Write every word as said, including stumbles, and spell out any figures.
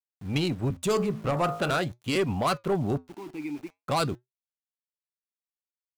మీ ఉద్యోగి ప్రవర్తన ఏ మాత్రం ఒప్పుకోదగినది కాదు.